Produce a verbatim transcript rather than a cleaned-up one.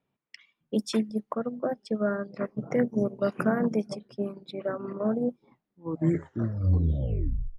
Iki gikorwa kibanza gutegurwa kandi kikinjira muri buri